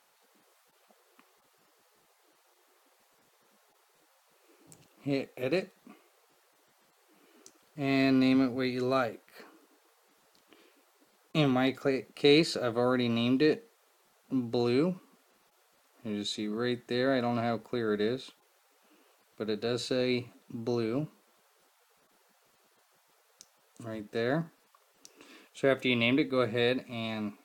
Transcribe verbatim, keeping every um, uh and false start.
Hit edit and name it what you like. In my case, I've already named it blue. You see right there, I don't know how clear it is, but it does say blue right there. So after you named it, go ahead and